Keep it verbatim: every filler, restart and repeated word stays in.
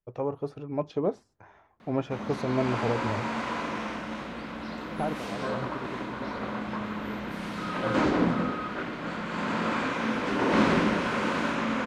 يعتبر خسر الماتش بس، ومش هيتخصم منه ثلاث نقط. انت عارف انا انا كده كده بحب اريح نفسي في الكوره، فاهم؟